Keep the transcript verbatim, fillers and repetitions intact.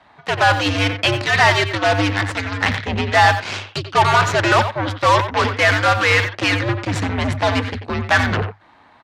te va bien, en qué horario te va bien hacer una actividad y cómo hacerlo justo volteando a ver qué es lo que se me está dificultando.